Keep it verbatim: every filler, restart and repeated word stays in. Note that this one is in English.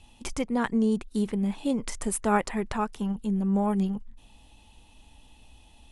It did not need even a hint to start her talking in the morning.